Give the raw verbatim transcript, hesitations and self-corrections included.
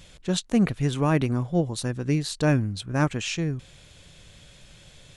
Just think of his riding a horse over these stones without a shoe.